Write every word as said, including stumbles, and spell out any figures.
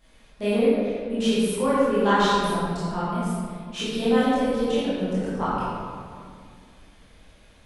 Later, when she had scornfully lashed herself into calmness, she came out into the kitchen and looked at the clock.